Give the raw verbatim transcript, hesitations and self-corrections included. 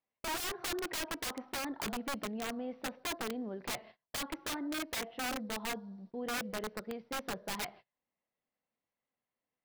इमरान खान ने कहा कि पाकिस्तान अभी भी दुनिया में सस्ता तरीन मुल्क है। पाकिस्तान में पेट्रोल बहुत पूरे बरसगीर से सस्ता है।